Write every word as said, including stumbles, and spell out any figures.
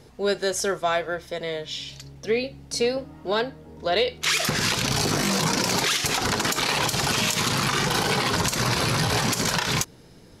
with the survivor finish. Three, two, one, let it.